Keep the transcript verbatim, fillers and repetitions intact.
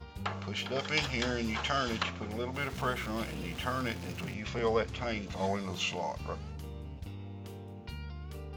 Push it up in here and you turn it. You put a little bit of pressure on it and you turn it until you feel that tang fall into the slot right